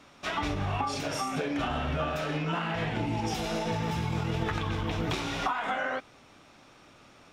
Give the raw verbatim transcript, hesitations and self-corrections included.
Just another night.